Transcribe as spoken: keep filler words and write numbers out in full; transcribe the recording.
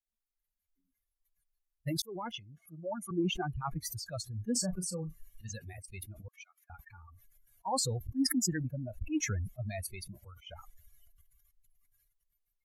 Thanks for watching. For more information on topics discussed in this episode, visit Matt's Basement Workshop dot com. Also, please consider becoming a patron of Matt's Basement Workshop.